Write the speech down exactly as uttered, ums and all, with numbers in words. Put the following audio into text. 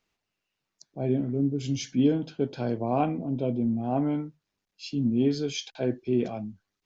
Bei den Olympischen Spielen tritt Taiwan unter dem Namen „Chinesisch Taipeh“ an.